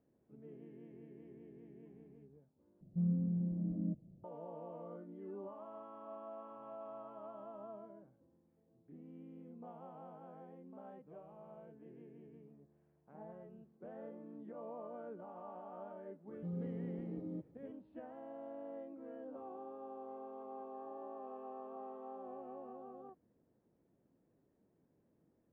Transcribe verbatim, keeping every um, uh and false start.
Born you are, be mine, my darling, and spend your life with me in Shangri-La.